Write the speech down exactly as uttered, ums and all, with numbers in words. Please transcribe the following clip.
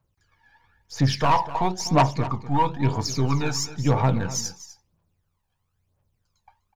Sie starb kurz nach der Geburt ihres Sohnes Johannes.